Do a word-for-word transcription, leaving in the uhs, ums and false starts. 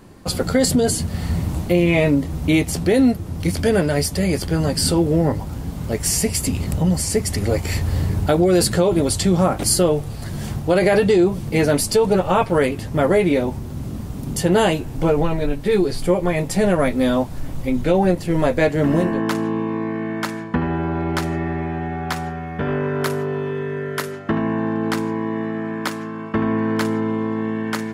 For Christmas, and it's been it's been a nice day. It's been like so warm, like sixty, almost sixty. Like I wore this coat and it was too hot. So what I got to do is I'm still going to operate my radio tonight, but what I'm going to do is throw up my antenna right now and go in through my bedroom window.